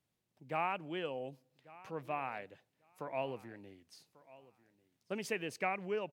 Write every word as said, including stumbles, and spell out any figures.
God will provide for all of your needs. Let me say this. God will